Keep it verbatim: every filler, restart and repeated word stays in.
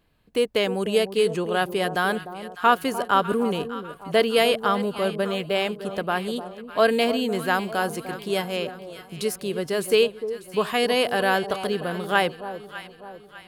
تیموریہ کے جغرافیہ دان حافظ آبرو نے دریائے آمو پر بنے ڈیم کی تباہی اور نہری نظام کا ذکر کیا ہے جس کی وجہ سے بحیرہ ارال تقریباً غائب